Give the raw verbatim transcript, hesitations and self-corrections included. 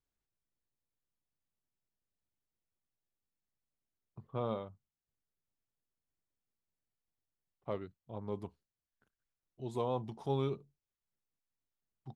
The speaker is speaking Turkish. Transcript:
Ha, tabii anladım. O zaman bu konu bu